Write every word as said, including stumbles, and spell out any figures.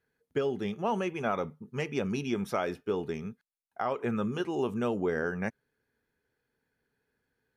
building, well, maybe not a, maybe a medium-sized building out in the middle of nowhere next